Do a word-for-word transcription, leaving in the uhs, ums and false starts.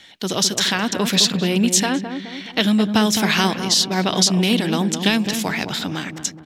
Dat als het gaat over Srebrenica, er een bepaald verhaal is waar we als Nederland ruimte voor hebben gemaakt.